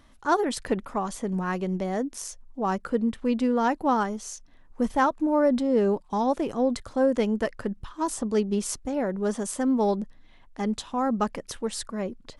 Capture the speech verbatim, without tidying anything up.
Others could cross in wagon beds. Why couldn't we do likewise? Without more ado, all the old clothing that could possibly be spared was assembled, and tar buckets were scraped.